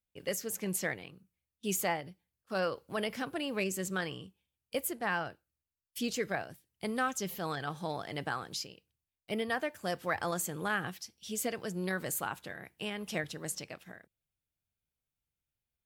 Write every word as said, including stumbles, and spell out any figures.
This was concerning. He said, quote, when a company raises money, it's about future growth and not to fill in a hole in a balance sheet. In another clip where Ellison laughed, he said it was nervous laughter and characteristic of her.